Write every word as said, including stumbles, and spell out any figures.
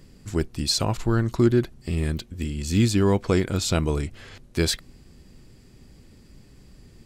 with the software included and the Z zero plate assembly. This